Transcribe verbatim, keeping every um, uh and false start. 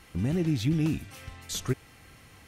amenities you need. Street